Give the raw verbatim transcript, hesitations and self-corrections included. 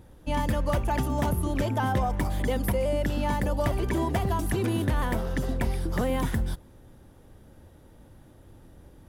Me I no go try to hustle, make a walk. Them say me I no go fit to make 'em see me now. Oh yeah.